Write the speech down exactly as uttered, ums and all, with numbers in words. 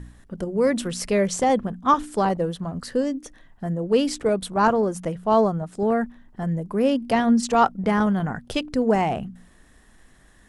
But the words were scarce said when off fly those monks' hoods, and the waist ropes rattle as they fall on the floor, and the grey gowns drop down and are kicked away.